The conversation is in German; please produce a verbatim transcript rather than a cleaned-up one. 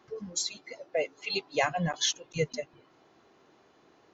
Musik bei Philipp Jarnach studierte.